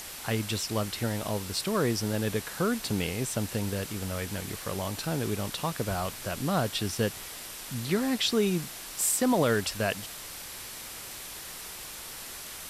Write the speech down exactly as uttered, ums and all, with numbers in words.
I just loved hearing all of the stories, and then it occurred to me, something that, even though I've known you for a long time, that we don't talk about that much, is that you're actually similar to that.